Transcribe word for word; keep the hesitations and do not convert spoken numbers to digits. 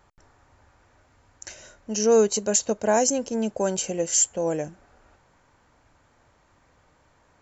джой у тебя что праздники не кончились что ли